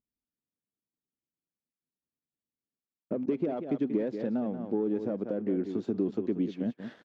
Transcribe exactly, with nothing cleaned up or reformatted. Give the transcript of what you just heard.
अब देखिए आपके जो गेस्ट है ना वो जैसे आप बताया डेढ़ सौ से दो सौ के बीच में,